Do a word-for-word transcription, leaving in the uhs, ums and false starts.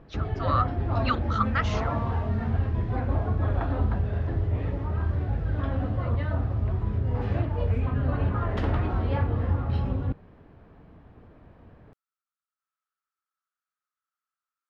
称作永恒的事物。